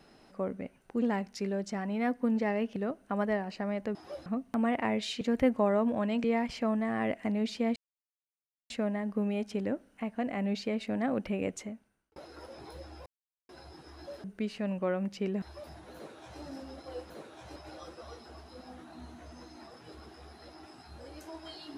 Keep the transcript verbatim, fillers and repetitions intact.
করবে। লাগছিল, জানি না কোন জায়গায় ছিল, আমাদের আসামে তো। আমার আর শিরোতে গরম অনেক। সোনা আর আনুশিয়া সোনা ঘুমিয়েছিল, এখন আনুশিয়া সোনা উঠে গেছে। ভীষণ গরম ছিল।